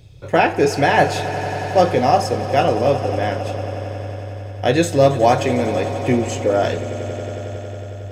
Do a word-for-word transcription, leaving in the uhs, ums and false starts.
Practice match. Fucking awesome. Gotta love the match. I just love watching them like do stride.